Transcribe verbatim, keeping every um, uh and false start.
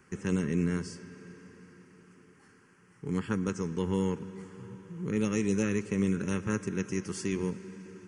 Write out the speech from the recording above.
ثناء الناس ومحبة الظهور وإلى غير ذلك من الآفات التي تصيب